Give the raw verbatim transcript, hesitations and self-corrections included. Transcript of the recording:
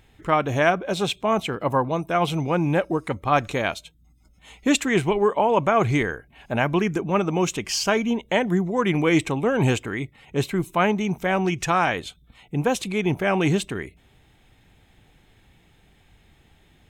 Proud to have as a sponsor of our one thousand one network of podcasts. History is what we're all about here, and I believe that one of the most exciting and rewarding ways to learn history is through finding family ties, investigating family history.